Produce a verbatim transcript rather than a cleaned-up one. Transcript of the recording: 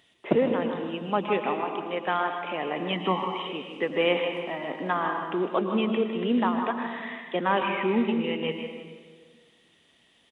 Tönagi majura wagi neda thela nido shi debe na du nido di na da yana shungi ne